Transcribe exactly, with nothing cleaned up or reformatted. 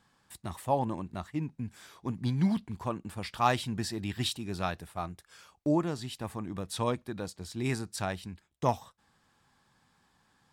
nach vorne und nach hinten, und Minuten konnten verstreichen, bis er die richtige Seite fand oder sich davon überzeugte, dass das Lesezeichen doch